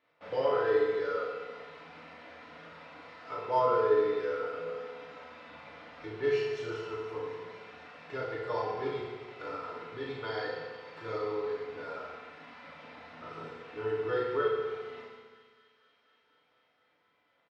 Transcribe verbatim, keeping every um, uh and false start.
I bought a, uh, I bought a uh, ignition system from a company called Mini, uh, Mini-Mag Co. and uh, uh, they're in Great Britain.